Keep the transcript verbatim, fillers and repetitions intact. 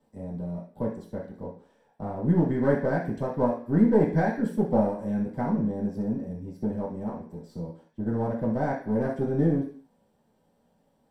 and uh, quite the spectacle. Uh, we will be right back and talk about Green Bay Packers football, and the Common Man is in, and he's going to help me out with this. So you're going to want to come back right after the news.